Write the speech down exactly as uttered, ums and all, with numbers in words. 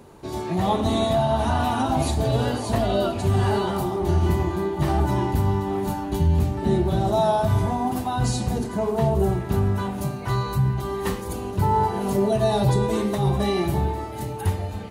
On the outskirts of town, and well, I phoned my Smith Corona. I went out to meet my man.